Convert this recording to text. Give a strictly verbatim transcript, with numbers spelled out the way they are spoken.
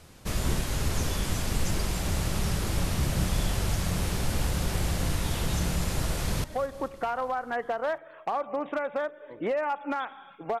कोई कुछ कारोबार नहीं कर रहे। और दूसरे से ये अपना